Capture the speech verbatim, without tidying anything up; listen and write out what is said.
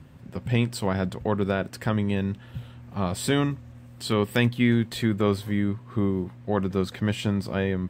the paint, so I had to order that. It's coming in uh, soon. So thank you to those of you who ordered those commissions. I am